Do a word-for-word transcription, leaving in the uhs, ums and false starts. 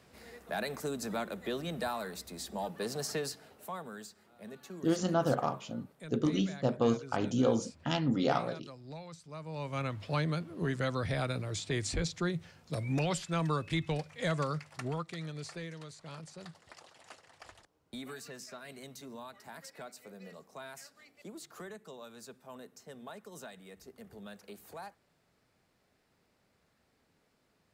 That includes about a billion dollars to small businesses, farmers, and the tourists. There's another option, the belief that both ideals and reality. The lowest level of unemployment we've ever had in our state's history, the most number of people ever working in the state of Wisconsin. Evers has signed into law tax cuts for the middle class. He was critical of his opponent Tim Michels' idea to implement a flat